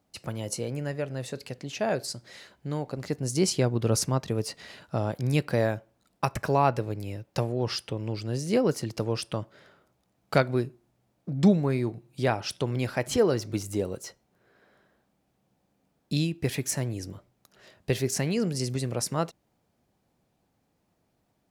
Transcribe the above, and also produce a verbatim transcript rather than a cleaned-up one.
эти понятия. Они, наверное, все-таки отличаются, но конкретно здесь я буду рассматривать а, некое откладывание того, что нужно сделать, или того, что как бы думаю я, что мне хотелось бы сделать, и перфекционизма. Перфекционизм здесь будем рассматривать